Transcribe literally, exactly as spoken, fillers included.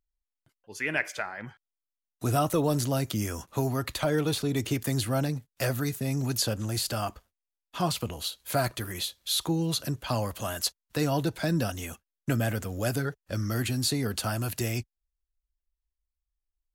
We'll see you next time. Without the ones like you, who work tirelessly to keep things running, everything would suddenly stop. Hospitals, factories, schools, and power plants, they all depend on you. No matter the weather, emergency, or time of day,